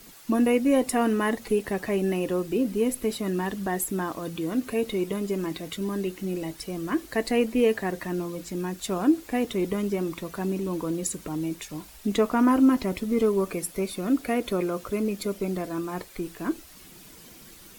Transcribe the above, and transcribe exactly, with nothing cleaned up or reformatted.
Mondo idhi e taon mar Thika ka in Nairobi, dhi e stesen mar bas ma Odeon, kaeto idonje matatu mondik ni Latema, kata idhi e kar kano weche machon, kaeto idonje mtoka miluongo ni Super Metro. Mtoka mar matatu biro wuok e stesen, kaeto olokre michop e ndara mar Thika.